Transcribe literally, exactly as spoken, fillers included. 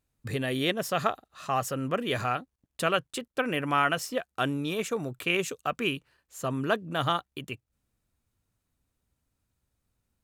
भिनयेन सह हासन्वर्यः चलच्चित्रनिर्माणस्य अन्येषु मुखेषु अपि संलग्नः इति।